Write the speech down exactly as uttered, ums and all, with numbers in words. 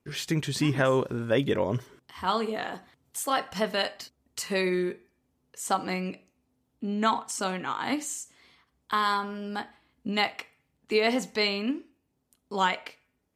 Interesting to see nice. How they get on. Hell yeah. Slight pivot to something not so nice. Um, Nick, there has been, like,